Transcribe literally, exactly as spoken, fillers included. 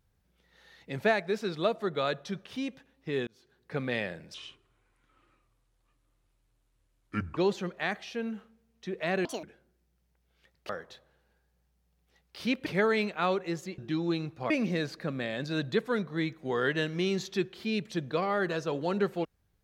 In fact, this is love for God to keep His commands. It goes from action to attitude. Part. Keep carrying out is the doing part. Keeping His commands is a different Greek word, and it means to keep, to guard as a wonderful